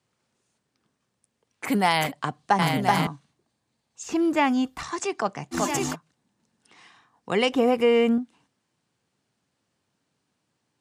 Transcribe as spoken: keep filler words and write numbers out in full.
그날 아빠는 날 심장이 터질 것 같았어요. 원래 계획은